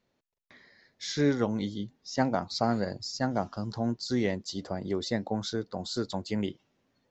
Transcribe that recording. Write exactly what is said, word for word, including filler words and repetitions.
施荣仪，香港商人，香港恒通资源集团有限公司董事总经理。